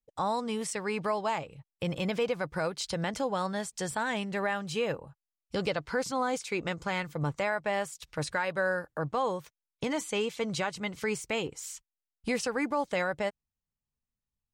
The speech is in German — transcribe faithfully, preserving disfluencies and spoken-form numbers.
All new Cerebral Way, an innovative approach to mental wellness designed around you. You'll get a personalized treatment plan from a therapist, prescriber, or both in a safe and judgment-free space. Your Cerebral therapist